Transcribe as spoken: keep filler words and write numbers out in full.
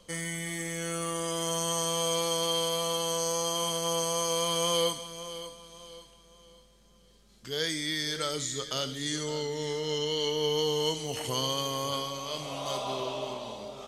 غير از علی و محمد